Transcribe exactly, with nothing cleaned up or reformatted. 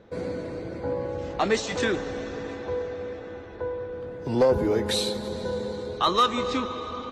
I missed you too. Love you, X. I love you too.